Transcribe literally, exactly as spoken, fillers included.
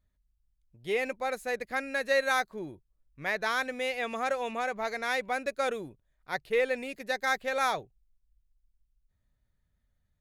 गेन पर सदिखन नजरि राखू! मैदानमे एम्हर ओम्हर भगनाय बन्द करू आ खेल नीक जकाँ खेलाउ।